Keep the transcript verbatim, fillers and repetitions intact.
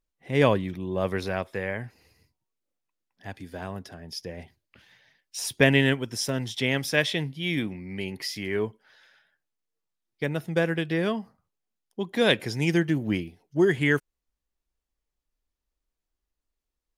Hey, all you lovers out there. Happy Valentine's Day. Spending it with the Suns jam session? You minx, you. Got nothing better to do? Well, good, because neither do we. We're here.